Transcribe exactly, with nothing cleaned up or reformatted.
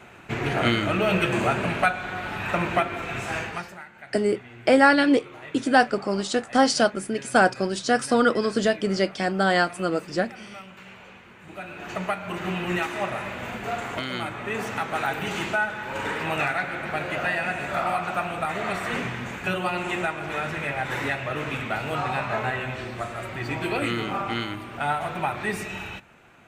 Hmm. Lalu yang kedua tempat tempat masyarakat. Hani El Alem'le iki dakika konuşacak, taş çatlasın iki saat konuşacak, sonra unutacak, gidecek, kendi hayatına bakacak. Bukan tempat berkumpulnya orang. Otomatis hmm. apalagi kita mengarah ke tempat kita yang ada. Kalau ada tamu-tamu mesti ke ruangan kita masing-masing yang ada, yang baru dibangun dengan dana yang di situ kan. Hmm. Hmm. Uh, otomatis